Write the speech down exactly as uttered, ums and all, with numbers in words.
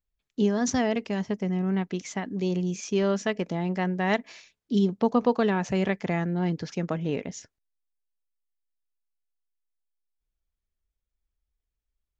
y vas a ver que vas a tener una pizza deliciosa que te va a encantar y poco a poco la vas a ir recreando en tus tiempos libres.